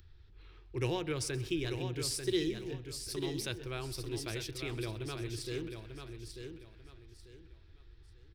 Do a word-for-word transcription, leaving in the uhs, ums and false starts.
Och då har du alltså en hel industri som omsätter, vad omsätter i Sverige, tjugotre miljarder med industrin.